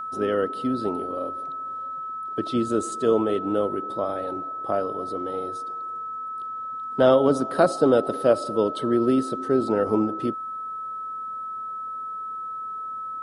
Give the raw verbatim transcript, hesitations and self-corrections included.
they are accusing you of." But Jesus still made no reply, and Pilate was amazed. Now it was the custom at the festival to release a prisoner whom the people